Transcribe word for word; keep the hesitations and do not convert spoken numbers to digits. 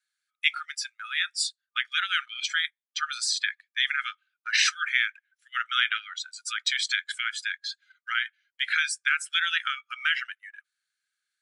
increments in millions. Like literally on Wall Street, term is a stick. They even have a, a shorthand for what a million dollars is. It's like two sticks, five sticks, right? Because that's literally a, a measurement unit.